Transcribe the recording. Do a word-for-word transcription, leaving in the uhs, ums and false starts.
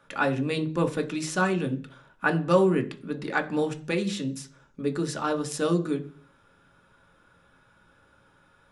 I remained perfectly silent and bore it with the utmost patience because I was so good.